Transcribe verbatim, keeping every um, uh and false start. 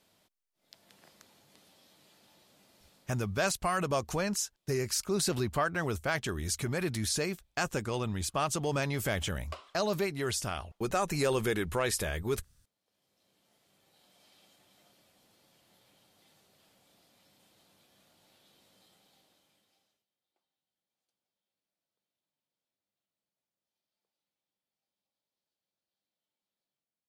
And the best part about Quince, they exclusively partner with factories committed to safe, ethical, and responsible manufacturing. Elevate your style without the elevated price tag with